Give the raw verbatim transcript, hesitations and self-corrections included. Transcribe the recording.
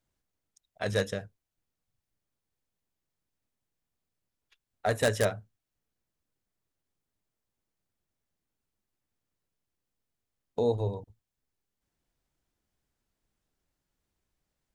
अच्छा अच्छा। अच्छा अच्छा। ओहो।